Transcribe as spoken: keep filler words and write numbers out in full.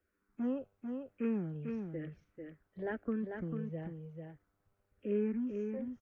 Enis, la contesa, Eris,